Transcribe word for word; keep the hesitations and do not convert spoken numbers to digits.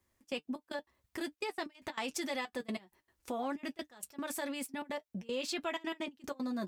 Check book കൃത്യസമയത്ത് അയച്ചു തരാത്തതിന് phone എടുത്ത് കസ്റ്റമർ സർവീസിനോട് ദേഷ്യപ്പെടാനാണ് എനിക്ക് തോന്നുന്നത്.